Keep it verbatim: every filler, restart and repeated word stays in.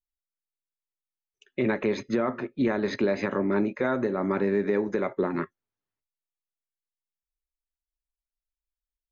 En aquest lloc hi ha l'església romànica de la Mare de Déu de la Plana.